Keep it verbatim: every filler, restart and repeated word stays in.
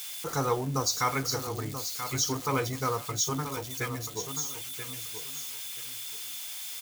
cada un dels càrrecs a cobrir i surt elegida la persona que obté més vots.